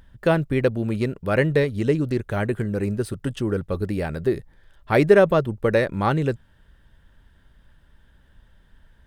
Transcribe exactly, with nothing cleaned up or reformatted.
டெக்கான் பீடபூமியின் வறண்ட இலையுதிர் காடுகள் நிறைந்த சுற்றுச்சூழல் பகுதியானது, ஹைதராபாத் உட்பட மாநிலத்தின்